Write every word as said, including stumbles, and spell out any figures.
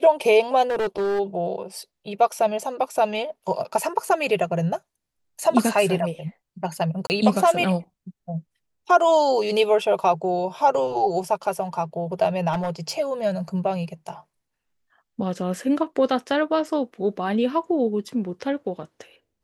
이런 계획만으로도 뭐 이 박 삼 일, 삼 박 삼 일, 어, 아까 삼 박 삼 일이라 그랬나? 삼 박 이 박 사 일이라고 그랬나? 삼 일. 이 박 삼 일. 그러니까 이 박 이 박 삼 삼 일, 어. 일 하루 유니버셜 가고 하루 오사카성 가고 그다음에 나머지 채우면은 금방이겠다. 맞아. 생각보다 짧아서 뭐 많이 하고 오진 못할 것 같아.